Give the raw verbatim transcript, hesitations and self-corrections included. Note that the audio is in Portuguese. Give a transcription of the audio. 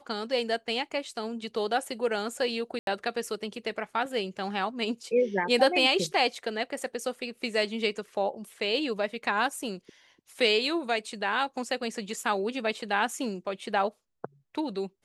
colocando, e ainda tem a questão de toda a segurança e o cuidado que a pessoa tem que ter para fazer. Então, realmente... Exatamente. E ainda tem a estética, né? Porque se a pessoa fizer de um jeito feio, vai ficar assim... Feio, vai te dar consequência de saúde, vai te dar, assim, pode te dar tudo.